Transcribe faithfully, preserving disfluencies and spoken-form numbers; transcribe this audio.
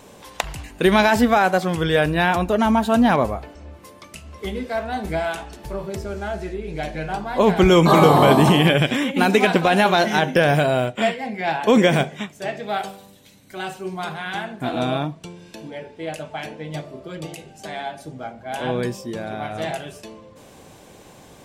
Terima kasih Pak atas pembeliannya. Untuk nama soundnya apa Pak? Ini karena nggak profesional jadi nggak ada namanya. Oh belum oh. belum Bali. Nanti kedepannya Pak ada. Kayaknya enggak. Oh enggak. Saya cuma kelas rumahan. Kalau uh-uh. Bu R T atau Pak R T-nya butuh nih saya sumbangkan. Oh siap. Cuma saya harus